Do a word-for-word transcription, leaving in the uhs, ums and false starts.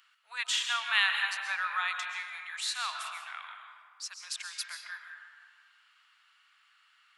Which no man has a better right to do than yourself, you know, said Mister Inspector.